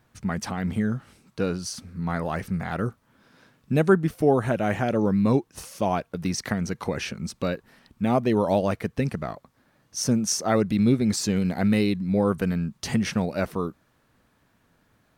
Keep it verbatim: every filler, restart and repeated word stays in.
my time here? Does my life matter? Never before had I had a remote thought of these kinds of questions, but now they were all I could think about. Since I would be moving soon, I made more of an intentional effort